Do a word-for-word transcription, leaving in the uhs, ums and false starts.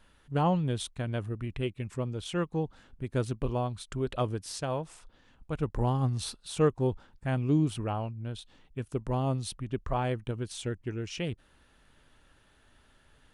Roundness can never be taken from the circle because it belongs to it of itself, but a bronze circle can lose roundness if the bronze be deprived of its circular shape.